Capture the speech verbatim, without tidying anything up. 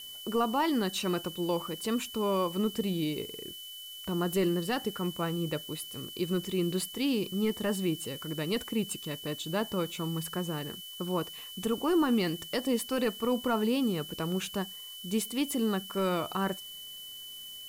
Глобально, чем это плохо? Тем, что внутри там отдельно взятой компании, допустим, и внутри индустрии нет развития, когда нет критики, опять же, да, то, о чем мы сказали. Вот. Другой момент — это история про управление, потому что действительно к арт